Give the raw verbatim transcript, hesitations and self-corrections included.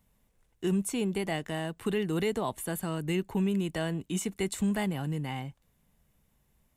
음치인데다가 부를 노래도 없어서 늘 고민이던 이십 대 중반의 어느 날